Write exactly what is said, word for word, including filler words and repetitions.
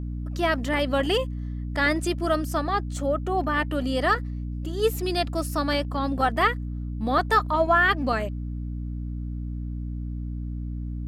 Cab ड्राइभरले काञ्चीपुरमसम्म छोटो बाटो लिएर तिस मिनेटको समय कम गर्दा म त अवाक भएँ।